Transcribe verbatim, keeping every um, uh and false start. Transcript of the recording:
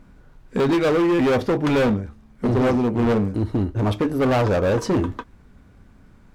Ε, λίγα λόγια για αυτό που λέμε, για το Λάζαρο που λέμε. Θα μας πείτε το Λάζαρο, έτσι.